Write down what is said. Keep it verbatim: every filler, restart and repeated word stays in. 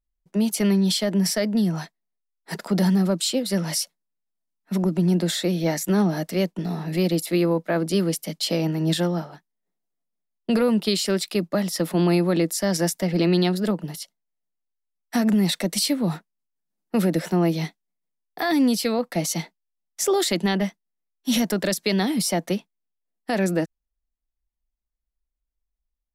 Митина нещадно соднила. Откуда она вообще взялась? В глубине души я знала ответ, но верить в его правдивость отчаянно не желала. Громкие щелчки пальцев у моего лица заставили меня вздрогнуть. «Агнешка, ты чего?» — выдохнула я. «А, ничего, Кася. Слушать надо. Я тут распинаюсь, а ты?» Разда...